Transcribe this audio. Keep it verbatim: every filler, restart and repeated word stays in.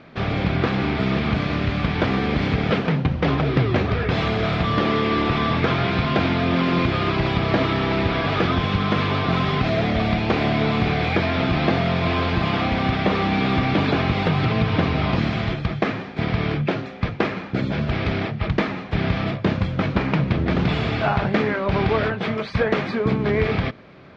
I hear all the words you say to me.